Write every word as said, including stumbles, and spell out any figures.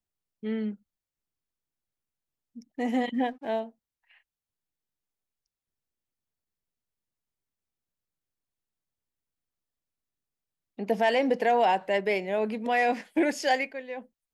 إمم. آه. أنت فعليًا بتروّق على التعبان، اللي هو جيب مَيّة ورُش عليه كل يوم.